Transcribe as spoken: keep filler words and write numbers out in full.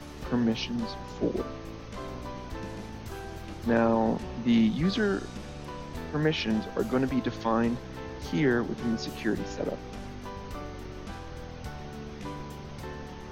permissions for. Now, the user permissions are going to be defined here within the security setup.